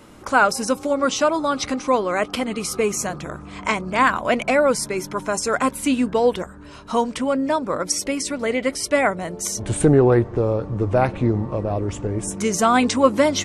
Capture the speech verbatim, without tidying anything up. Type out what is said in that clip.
Klaus is a former shuttle launch controller at Kennedy Space Center and now an aerospace professor at C U Boulder, home to a number of space-related experiments to simulate the, the vacuum of outer space, designed to eventually